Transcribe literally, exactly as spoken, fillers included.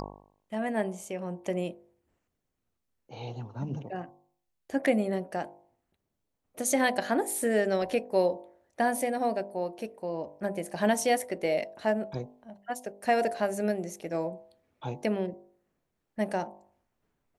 ダメなんですよ、本当に。えー、でもなんだろなんか特になんか、私なんか話すのは結構、男性の方がこう結構、なんていうんですか、話しやすくて、はんう。はい。話すと会話とか弾むんですけど、はい。でも、なんか、